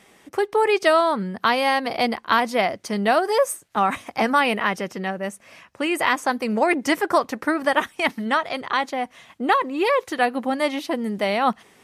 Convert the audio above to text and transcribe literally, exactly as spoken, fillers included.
풋볼이죠. I am an 아재 to know this? Or am I an 아재 to know this? Please ask something more difficult to prove that I am not an 아재. Not yet! 라고 보내주셨는데요.